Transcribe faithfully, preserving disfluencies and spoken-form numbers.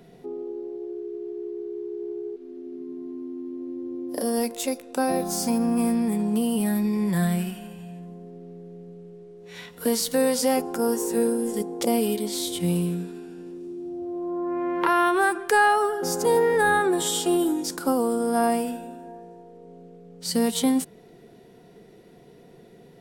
Electric birds sing in the neon night. Whispers echo through the data stream. I'm a ghost in the machine's cold light, searching